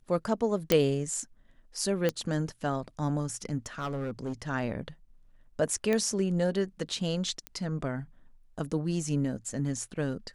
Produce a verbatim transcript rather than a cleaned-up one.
For a couple of days, Sir Richmond felt almost intolerably tired, but scarcely noted the changed timbre of the wheezy notes in his throat.